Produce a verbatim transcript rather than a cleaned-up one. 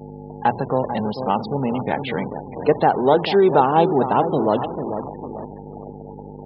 ethical and responsible manufacturing. Get that luxury vibe without the luxury.